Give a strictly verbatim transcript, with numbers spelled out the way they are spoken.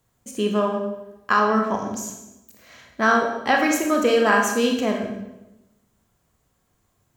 Stevo our homes. Now, every single day last week and